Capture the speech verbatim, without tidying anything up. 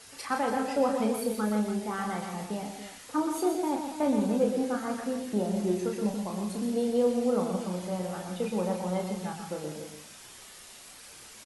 茶百道是我很喜欢的一家奶茶店，他们现在在你那个地方还可以点，比如说什么黄金椰椰乌龙什么之类的嘛，这是我在国内经常喝的。